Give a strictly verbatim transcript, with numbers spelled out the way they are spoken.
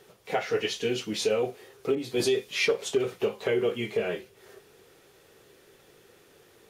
cash registers we sell, please visit shop stuff dot co dot U K.